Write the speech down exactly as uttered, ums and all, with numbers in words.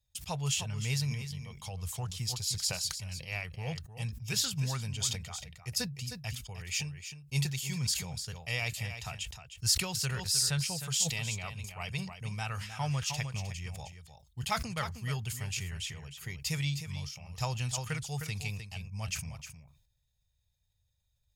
published an amazing new ebook called The Four Keys to Success in an A I World, and this is more than just a guide. It's a deep exploration into the human skills that A I can't touch, the skills that are essential for standing out and thriving no matter how much technology evolves. We're talking about real differentiators here like creativity, emotional intelligence, critical thinking, and much more.